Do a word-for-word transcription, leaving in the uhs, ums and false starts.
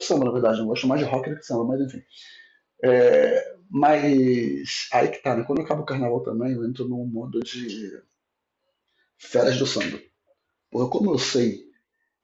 samba, na verdade, eu gosto mais de rock do que samba, mas enfim. É, mas aí que tá, né? Quando acaba o carnaval também, eu entro num modo de férias do samba. Porque como eu sei